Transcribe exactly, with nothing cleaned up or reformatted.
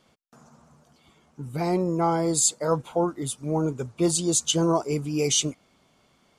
Van Nuys Airport is one of the busiest general aviation airports.